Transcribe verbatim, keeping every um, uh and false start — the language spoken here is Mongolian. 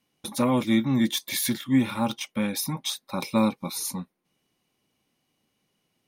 Заавал ирнэ гэж тэсэлгүй харж байсан ч талаар болсон.